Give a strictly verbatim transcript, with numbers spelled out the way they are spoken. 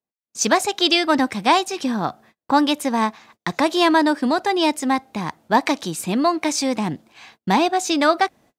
柴崎龍吾の課外授業。今月は赤城山のふもとに集まった若き専門家集団、前橋農学